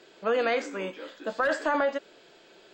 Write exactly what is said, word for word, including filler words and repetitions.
really nicely. The first time I did